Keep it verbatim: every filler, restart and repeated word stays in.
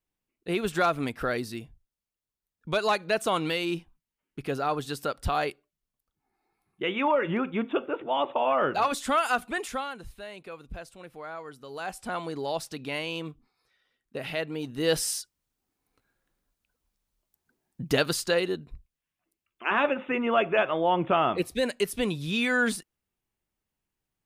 He was driving me crazy. But, like, that's on me because I was just uptight. Yeah, you were. You you took this loss hard. I was trying. I've been trying to think over the past twenty-four hours. The last time we lost a game that had me this devastated. I haven't seen you like that in a long time. It's been it's been years.